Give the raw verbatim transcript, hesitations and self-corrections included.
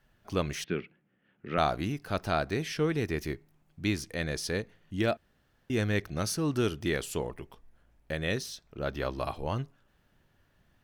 açıklamıştır. Ravi Katade şöyle dedi: Biz Enes'e ya yemek nasıldır diye sorduk. Enes radıyallahu anh